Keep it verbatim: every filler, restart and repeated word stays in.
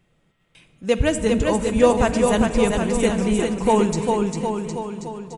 The president of your party, ZANU-P F, recently called